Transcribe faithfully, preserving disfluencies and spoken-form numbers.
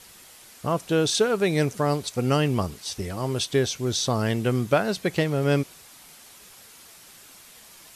After serving in France for nine months, the armistice was signed and Baz became a member